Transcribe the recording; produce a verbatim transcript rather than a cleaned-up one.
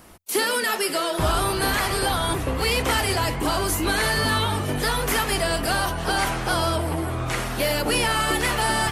Tonight we go all night long. We party like Post Malone. Don't tell me to go. Oh, oh. Yeah, we are never